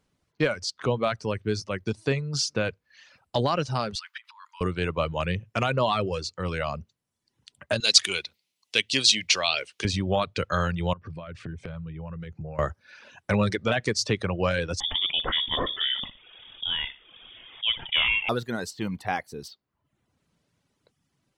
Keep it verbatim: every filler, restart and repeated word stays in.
Yeah, it's going back to like business, like the things that a lot of times like people are motivated by money, and I know I was early on, and that's good. That gives you drive because you want to earn, you want to provide for your family, you want to make more, and when that gets taken away, that's. I was going to assume taxes.